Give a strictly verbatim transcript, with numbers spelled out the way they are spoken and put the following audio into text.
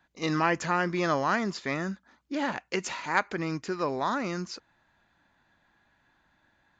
in my time being a Lions fan, yeah, it's happening to the Lions.